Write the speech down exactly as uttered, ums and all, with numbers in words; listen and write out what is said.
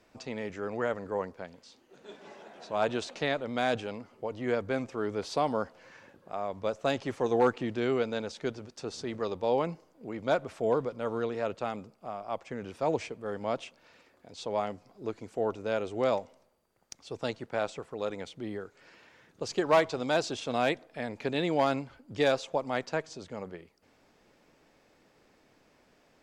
teenager, and we're having growing pains. So I just can't imagine what you have been through this summer. Uh, but thank you for the work you do, and then it's good to, to see Brother Bowen. We've met before, but never really had a time uh, opportunity to fellowship very much, and so I'm looking forward to that as well. So thank you, Pastor, for letting us be here. Let's get right to the message tonight, and can anyone guess what my text is going to be?